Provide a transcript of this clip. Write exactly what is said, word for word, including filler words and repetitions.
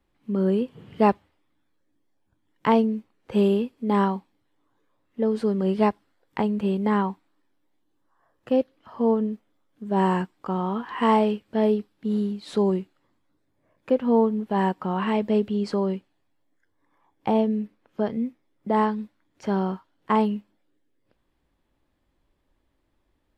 mới gặp. Anh thế nào? Lâu rồi mới gặp, anh thế nào? Kết hôn và có hai baby rồi. Kết hôn và có hai baby rồi. Em vẫn đang chờ anh.